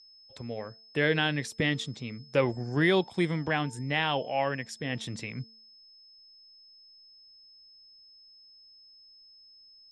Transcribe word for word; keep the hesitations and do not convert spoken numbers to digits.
Baltimore. They're not an expansion team. The real Cleveland Browns now are an expansion team.